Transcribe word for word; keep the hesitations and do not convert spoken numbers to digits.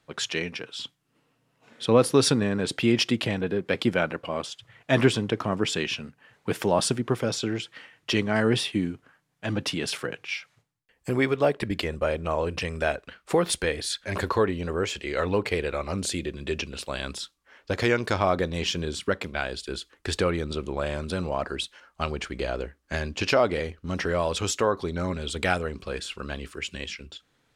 exchanges. So let's listen in as PhD candidate Becky Vanderpost enters into conversation with philosophy professors Jing Iris Hu and Matthias Fritsch. And we would like to begin by acknowledging that Fourth Space and Concordia University are located on unceded indigenous lands. The Kayunkahaga Nation is recognized as custodians of the lands and waters on which we gather, and Tiohtià:ke, Montreal, is historically known as a gathering place for many First Nations.